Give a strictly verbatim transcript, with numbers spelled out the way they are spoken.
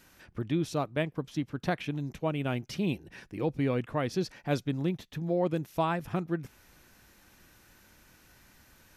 Purdue sought bankruptcy protection in twenty nineteen. The opioid crisis has been linked to more than five hundred